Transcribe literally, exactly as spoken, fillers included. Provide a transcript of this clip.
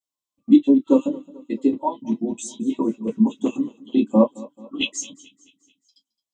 Middleton était membre du groupe signé au label Motown Records, Break City.